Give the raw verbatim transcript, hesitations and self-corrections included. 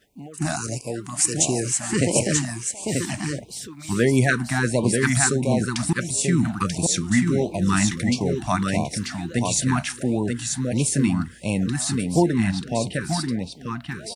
I can't both said cheers. Well, there you have it, guys. That was there you have it, guys. That was episode two of the Cerebral Mind Control Podcast. Thank you so much for listening and listening supporting this podcast.